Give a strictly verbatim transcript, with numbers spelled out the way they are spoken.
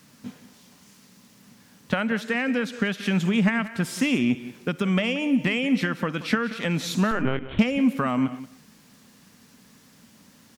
To understand this, Christians, we have to see that the main danger for the church in Smyrna came from